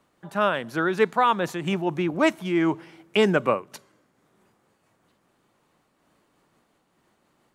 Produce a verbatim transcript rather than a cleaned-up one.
times. There is a promise that he will be with you in the boat.